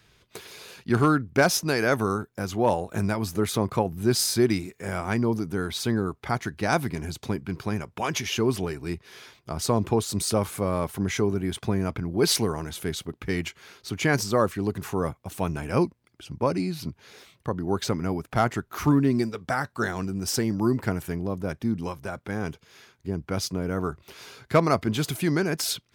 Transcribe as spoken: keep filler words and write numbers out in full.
You heard Best Night Ever as well, and that was their song called This City. Uh, I know that their singer Patrick Gavigan has play, been playing a bunch of shows lately. I uh, saw him post some stuff uh, from a show that he was playing up in Whistler on his Facebook page. So chances are, if you're looking for a, a fun night out, some buddies, and probably work something out with Patrick crooning in the background in the same room kind of thing. Love that dude. Love that band. Again, Best Night Ever. Coming up in just a few minutes,